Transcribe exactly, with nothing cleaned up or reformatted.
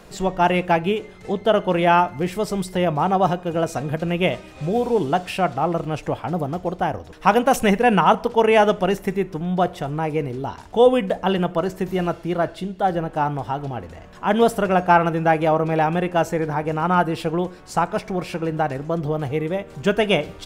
ಕಾರ್ಯಕ್ಕಾಗಿ ಉತ್ತರ ಕೊರಿಯಾ ವಿಶ್ವಸಂಸ್ಥೆಯ ಮಾನವ ಹಕ್ಕುಗಳ ಸಂಘಟನೆಗೆ ಮೂರು ಲಕ್ಷ ಡಾಲರ್ನಷ್ಟು ಹಣವನ್ನು ಕೊಡ್ತಾ ಇರೋದು. ಹಾಗಂತ ಸ್ನೇಹಿತರೆ, ನಾರ್ತ್ ಕೊರಿಯಾದ ಪರಿಸ್ಥಿತಿ ತುಂಬಾ ಚೆನ್ನಾಗೇನಿಲ್ಲ. ಕೋವಿಡ್ ಅಲ್ಲಿನ ಪರಿಸ್ಥಿತಿಯನ್ನ ತೀರಾ ಚಿಂತಾಜನಕ ಅನ್ನೋ ಹಾಗೆ ಮಾಡಿದೆ. ಅಣ್ವಸ್ತ್ರಗಳ ಕಾರಣದಿಂದಾಗಿ ಅವರ ಮೇಲೆ ಅಮೆರಿಕ ಸೇರಿದ ಹಾಗೆ ನಾನಾ ದೇಶಗಳು ಸಾಕಷ್ಟು ವರ್ಷಗಳಿಂದ ನಿರ್ಬಂಧವನ್ನು ಹೇರಿವೆ. ಜೊತೆಗೆ